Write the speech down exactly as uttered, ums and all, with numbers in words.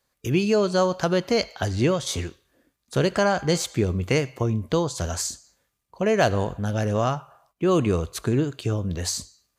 エビ餃子を食べて味を知る。それからレシピを見てポイントを探す。これらの流れは料理を作る基本です。